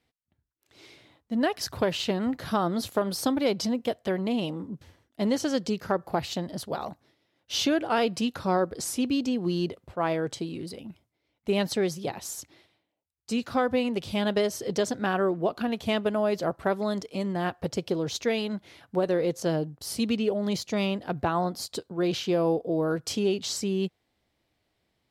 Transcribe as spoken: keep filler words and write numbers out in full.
The next question comes from somebody I didn't get their name, and this is a decarb question as well. Should I decarb C B D weed prior to using? The answer is yes. Decarbing the cannabis, it doesn't matter what kind of cannabinoids are prevalent in that particular strain, whether it's a C B D only strain, a balanced ratio, or T H C.